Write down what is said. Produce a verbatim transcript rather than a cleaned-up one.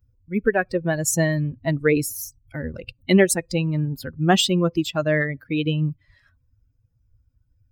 reproductive medicine and race are like intersecting and sort of meshing with each other and creating